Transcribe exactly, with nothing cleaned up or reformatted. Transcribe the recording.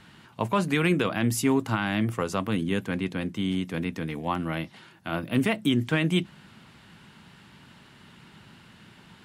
Of course, during the M C O time, for example, in year twenty twenty, twenty twenty-one, right? Uh, in fact, in twenty